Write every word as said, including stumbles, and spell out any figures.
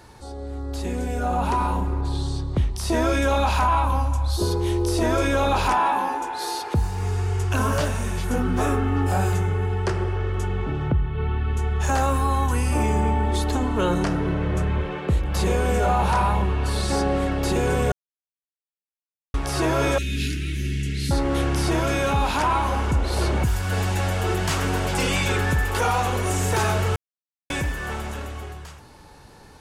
To your house, to your house, to your house. I remember how we used to run. To your house, to your, to your, to your house. Deep goes out.